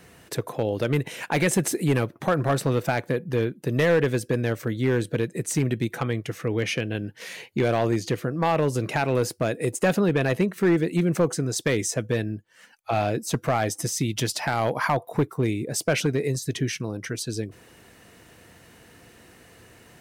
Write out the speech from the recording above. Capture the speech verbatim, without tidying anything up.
to cold. I mean, I guess it's, you know, part and parcel of the fact that the the narrative has been there for years, but it, it seemed to be coming to fruition, and you had all these different models and catalysts, but it's definitely been, I think for even even folks in the space have been uh, surprised to see just how how quickly, especially the institutional interest is in.